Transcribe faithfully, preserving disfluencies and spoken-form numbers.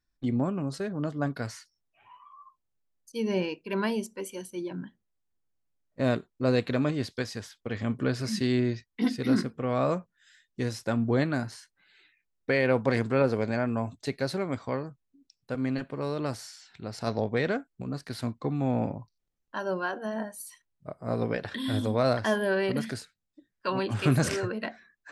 limón, no sé, unas blancas. Sí, de crema y especias se llama. Eh, la de cremas y especias, por ejemplo, esas sí, sí las he probado y esas están buenas. Pero, por ejemplo, las de habanero no. Si acaso a lo mejor también he probado las, las adobera, unas que son como Adobadas. a- adobera, adobadas. Adobera, Unas que son, como el queso unas que, adobera.